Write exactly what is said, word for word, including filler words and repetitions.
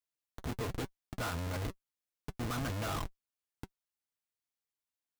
tổ chức đảng và ban lãnh đạo